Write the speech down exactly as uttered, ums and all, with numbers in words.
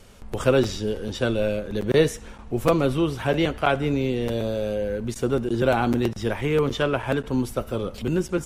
وخرج ان شاء الله لاباس. وفما زوز حاليا قاعدين بصدد اجراء عمليات جراحيه وان شاء الله حالتهم مستقره. بالنسبه